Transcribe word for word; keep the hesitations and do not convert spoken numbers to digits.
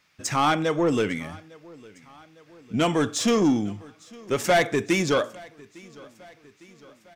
time that we're living in. Number two, the fact that these are